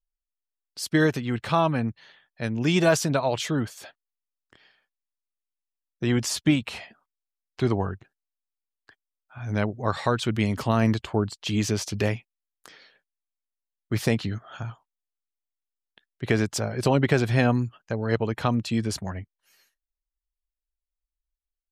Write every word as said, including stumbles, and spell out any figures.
Spirit, that you would come and, and lead us into all truth, that you would speak through the word, and that our hearts would be inclined towards Jesus today. We thank you uh, because it's uh, it's only because of him that we're able to come to you this morning.